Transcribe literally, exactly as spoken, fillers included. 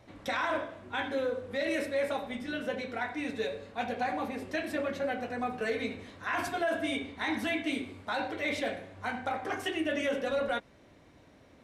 care and uh, various ways of vigilance that he practiced at the time of his tense emotion, at the time of driving, as well as the anxiety, palpitation and perplexity that he has developed.